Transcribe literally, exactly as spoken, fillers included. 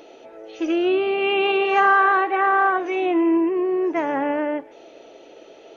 Shri